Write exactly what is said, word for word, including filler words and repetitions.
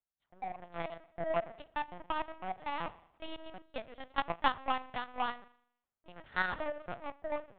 ที่ตั้งตอนมืดแล้วตีนิ้วเขียนอยู่ทั้งกลางวันกลางวันนี่มันหาเลยคุณ